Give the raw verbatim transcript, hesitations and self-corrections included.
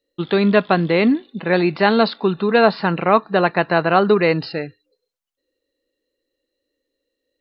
Escultor independent, realitzant l'escultura de Sant Roc de la catedral d'Ourense.